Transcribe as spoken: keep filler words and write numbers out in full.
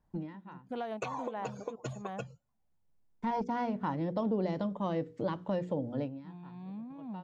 อย่างเนี้ยค่ะคือเรายังต้องดูแลเขาอยู่ใช่ไหมใช่ใช่ค่ะยังต้องดูแลต้องคอยรับคอยส่งอะไรอย่างเงี้ยอืค่ะ ม